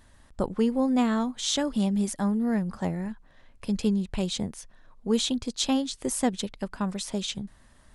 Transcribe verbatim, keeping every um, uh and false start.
"But we will now show him his own room, Clara," continued Patience, wishing to change the subject of conversation.